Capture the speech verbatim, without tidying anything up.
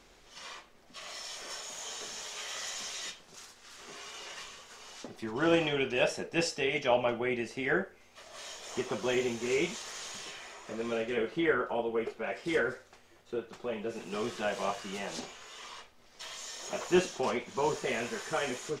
If you're really new to this, at this stage all my weight is here. Get the blade engaged, and then when I get out here, all the weight's back here so that the plane doesn't nosedive off the end. At this point, both hands are kind of pushing